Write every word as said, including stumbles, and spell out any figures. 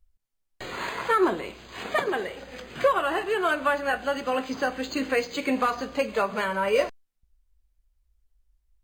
Emily, Emily. God, I hope you're not inviting that bloody bollocky selfish two-faced chicken bastard pig dog man, are you?